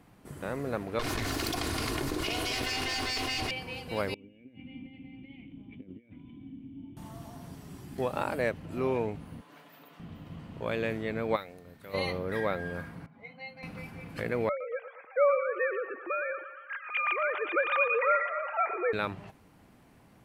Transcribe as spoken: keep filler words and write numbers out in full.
Tám mươi lăm gốc. Quay quá đẹp luôn. Quay lên cho nó quằn, trời ơi nó quằn, thấy nó quằn. mười lăm